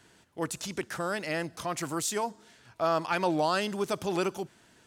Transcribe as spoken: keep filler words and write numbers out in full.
Or to keep it current and controversial, um, I'm aligned with a political